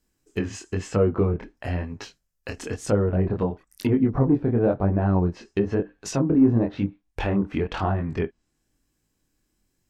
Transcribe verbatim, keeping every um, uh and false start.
is is so good, and it's it's so relatable. You you probably figured it out by now. Is is that somebody isn't actually paying for your time. That